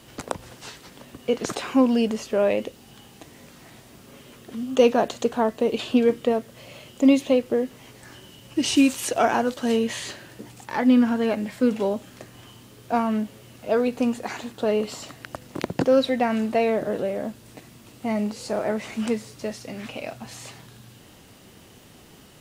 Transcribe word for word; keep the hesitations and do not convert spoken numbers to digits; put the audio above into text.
It is totally destroyed. They got to the carpet, he ripped up the newspaper. The sheets are out of place. I don't even know how they got in the food bowl. Um, everything's out of place. Those were down there earlier. And so everything is just in chaos.